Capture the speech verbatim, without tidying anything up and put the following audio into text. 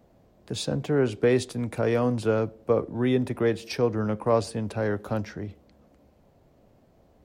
The center is based in Kayonza but reintegrates children across the entire country.